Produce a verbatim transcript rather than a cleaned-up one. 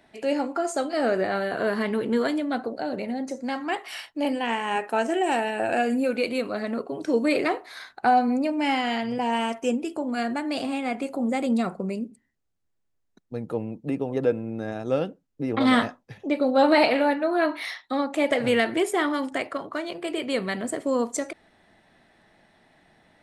Tôi không có sống ở, ở ở Hà Nội nữa nhưng mà cũng ở đến hơn chục năm á, nên là có rất là ờ, nhiều địa điểm ở Hà Nội cũng thú vị lắm. Ờ, nhưng mà là Tiến đi cùng ờ, ba mẹ hay là đi cùng gia đình nhỏ của mình? Mình cùng đi cùng gia đình à, lớn, đi cùng ba mẹ. À, đi cùng ba mẹ luôn đúng không? Ok, tại vì À, là biết sao không? Tại cũng có những cái địa điểm mà nó sẽ phù hợp cho